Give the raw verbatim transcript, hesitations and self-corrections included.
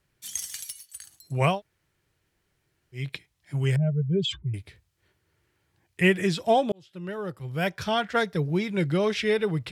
Well, week, and we have it this week. It is almost a miracle. That contract that we negotiated with